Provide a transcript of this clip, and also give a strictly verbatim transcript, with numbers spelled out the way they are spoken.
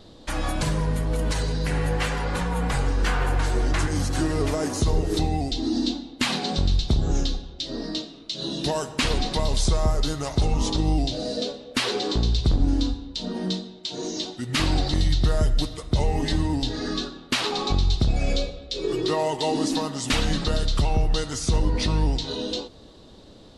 Tastes good like soul food. Parked up outside in the old school. The new me back with the O U. The dog always finds his way back home, and it's so true.